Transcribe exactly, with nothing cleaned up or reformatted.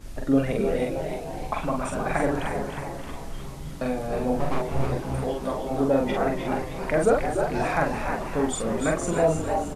كانت لونها ايه؟ احمر مثلا حاجه من الحاجات موجوده مش عارف ايه كذا لحد توصل ماكسيموم